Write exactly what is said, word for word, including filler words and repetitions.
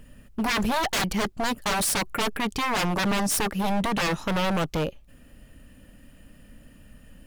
গভীৰ আধ্যাত্মিক আৰু চক্ৰাকৃতিৰ ৰংগমঞ্চক হিন্দু দৰ্শনৰ মতে